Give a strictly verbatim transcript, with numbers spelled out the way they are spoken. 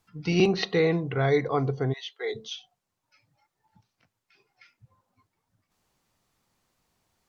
The ink stain dried on the finished page.